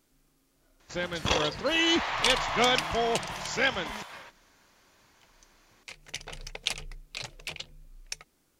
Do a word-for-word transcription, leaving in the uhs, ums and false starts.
Simmons for a three. It's good for Simmons.